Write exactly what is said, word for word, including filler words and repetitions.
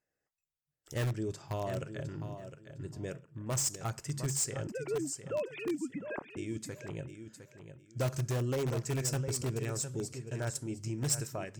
Embryot har en, har en lite mer maskaktigt utseende i utvecklingen. doktor Dale Layman till exempel skriver i hans bok Anatomy Demystified